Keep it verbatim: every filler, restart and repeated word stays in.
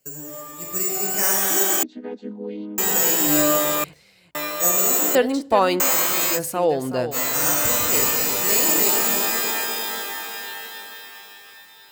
Turning point nessa onda.